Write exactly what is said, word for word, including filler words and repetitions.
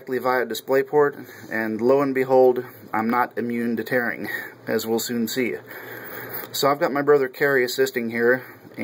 via DisplayPort, and lo and behold, I'm not immune to tearing, as we'll soon see. So I've got my brother Kerry assisting here,